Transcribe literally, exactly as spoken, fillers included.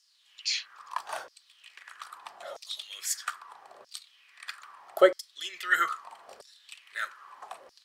Almost. Quick, lean through. Now,